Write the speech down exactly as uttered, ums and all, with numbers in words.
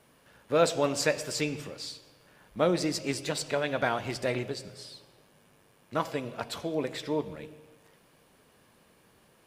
Verse one sets the scene for us. Moses is just going about his daily business. Nothing at all extraordinary.